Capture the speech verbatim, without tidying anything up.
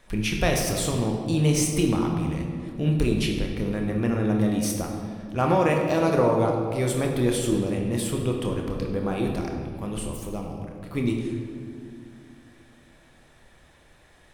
Principessa, sono inestimabile. Un principe, che non è nemmeno nella mia lista. L'amore è una droga che io smetto di assumere. Nessun dottore potrebbe mai aiutarmi quando soffro d'amore. Quindi